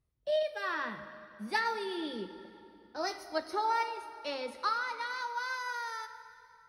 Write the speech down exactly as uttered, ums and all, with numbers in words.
Eva, Zoe, Alex for toys is on our way!